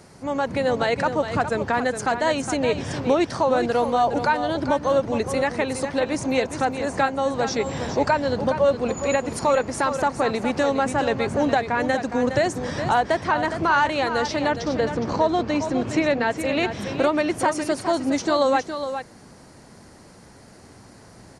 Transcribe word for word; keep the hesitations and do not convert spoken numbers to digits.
მომადგენელმა ეკაფოფხაძემ განაცხადა, ისინი მოითხოვენ, რომ უკანონოდ მოპოვებული წინა ხელისუფლების მიერ ცხრა წლის განმავლობაში უკანონოდ მოპოვებული პირადი ცხოვრების ამსახველი ვიდეო მასალები უნდა განადგურდეს და თანახმა არიან შენარჩუნდეს მხოლოდ ის მცირე ნაწილი, რომელიც სასიცოცხლოდ მნიშვნელოვანია.